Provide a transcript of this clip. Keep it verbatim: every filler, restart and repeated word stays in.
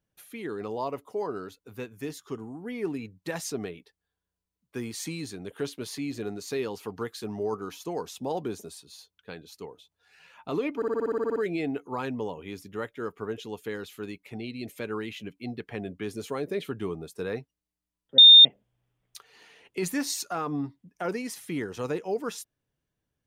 fear in a lot of corners that this could really decimate the season, the Christmas season, and the sales for bricks and mortar stores, small businesses kind of stores. Uh, let me bring in Ryan Mallough. He is the Director of Provincial Affairs for the Canadian Federation of Independent Business. Ryan, thanks for doing this today. Is this, um, are these fears, are they over